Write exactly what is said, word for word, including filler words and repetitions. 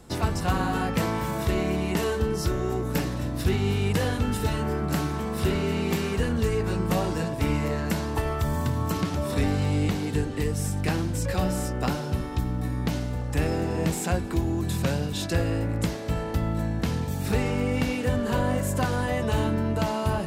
Vertragen, Frieden suchen, Frieden finden, Frieden leben wollen wir. Frieden ist ganz kostbar, deshalb gut versteckt. Frieden heißt einander